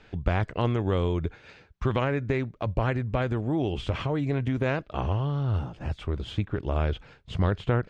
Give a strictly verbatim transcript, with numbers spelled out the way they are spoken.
back on the road, provided they abided by the rules. So how are you going to do that? Ah, that's where the secret lies. Smart Start